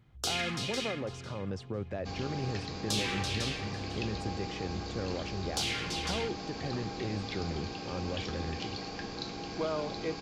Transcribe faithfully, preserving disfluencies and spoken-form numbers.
Um, one of our Lex columnists wrote that Germany has been letting junk in its addiction to Russian gas. How dependent is Germany on Russian energy? Well, it